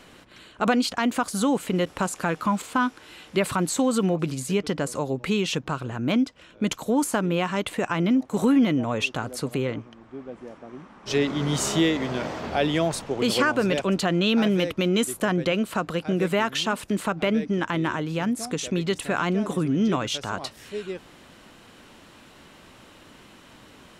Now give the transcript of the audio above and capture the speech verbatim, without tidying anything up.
Aber nicht einfach so findet Pascal Canfin. Der Franzose mobilisierte das Europäische Parlament, mit großer Mehrheit für einen grünen Neustart zu wählen. Ich habe mit Unternehmen, mit Ministern, Denkfabriken, Gewerkschaften, Verbänden eine Allianz geschmiedet für einen grünen Neustart.